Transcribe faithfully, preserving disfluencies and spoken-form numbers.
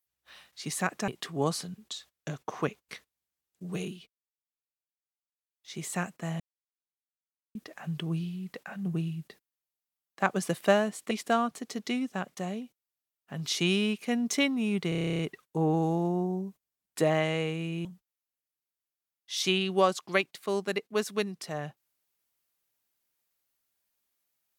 She sat down. It wasn't a quick wee. She sat there and weed and weed. That was the first they started to do that day, and she continued it all day. She was grateful that it was winter.